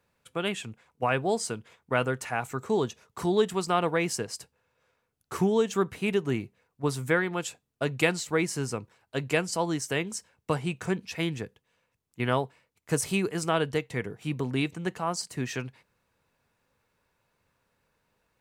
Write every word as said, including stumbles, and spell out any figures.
explanation. Why Wilson? Rather Taft or Coolidge? Coolidge was not a racist. Coolidge repeatedly was very much against racism, against all these things, but he couldn't change it, you know, because he is not a dictator. He believed in the Constitution.